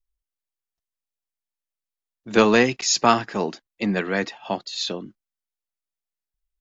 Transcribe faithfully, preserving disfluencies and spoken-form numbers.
The lake sparkled in the red-hot sun.